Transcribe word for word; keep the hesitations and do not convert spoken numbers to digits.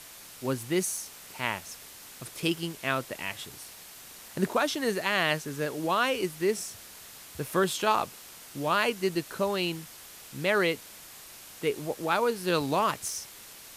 was this task of taking out the ashes. And the question is asked is that why is this the first job? Why did the Kohen merit, they, why was there lots